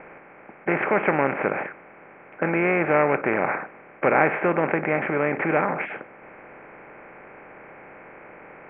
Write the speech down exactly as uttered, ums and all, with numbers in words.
They scorch them runs today. And the A's are what they are. But I still don't think the Yanks should be laying two dollars.